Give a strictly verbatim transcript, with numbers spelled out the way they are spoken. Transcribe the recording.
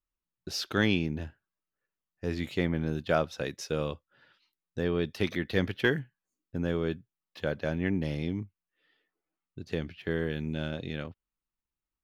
the screen as you came into the job site. So they would take your temperature and they would jot down your name, the temperature, and uh, you know